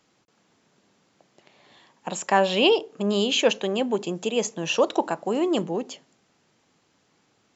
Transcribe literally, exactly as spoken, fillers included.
расскажи мне еще что нибудь интересную шутку какую нибудь